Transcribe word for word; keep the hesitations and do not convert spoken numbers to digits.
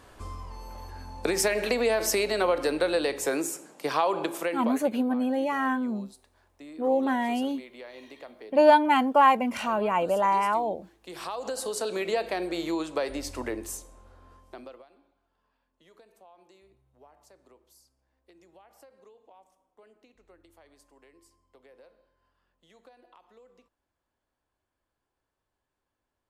Recently we have seen in our general elections how different อ่านหนังสือพิมพ์วันนี้หรือยังรู้ไหมเรื่องนั้นกลายเป็นข่าวใหญ่ไปแล้ว How the social media can be used by the students. Number one, you can form the WhatsApp groups. In the WhatsApp group of twenty to twenty-five students together, you can upload the